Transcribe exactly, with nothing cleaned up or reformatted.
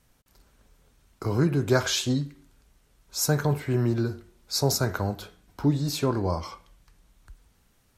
Rue de Garchy, cinquante-huit mille cent cinquante Pouilly-sur-Loire